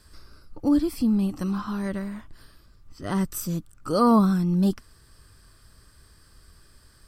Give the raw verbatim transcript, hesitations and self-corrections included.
What if you made them harder? That's it. Go on, make